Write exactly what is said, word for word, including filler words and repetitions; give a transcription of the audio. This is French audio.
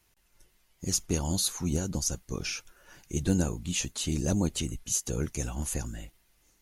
Espérance fouilla dans sa poche et donna au guichetier la moitié des pistoles qu'elle renfermait.